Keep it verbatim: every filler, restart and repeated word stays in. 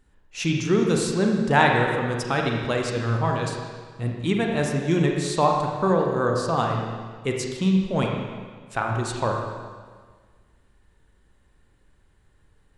She drew the slim dagger from its hiding place in her harness, and even as the eunuch sought to hurl her aside, its keen point found his heart.